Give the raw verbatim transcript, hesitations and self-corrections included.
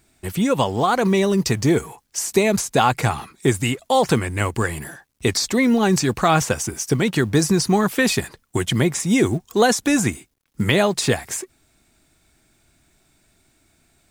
If you have a lot of mailing to do, Stamps dot com is the ultimate no-brainer. It streamlines your processes to make your business more efficient, which makes you less busy. Mail checks,